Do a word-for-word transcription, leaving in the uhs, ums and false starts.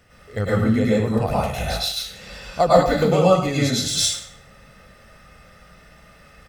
Every you get your podcast. Our pick of the month is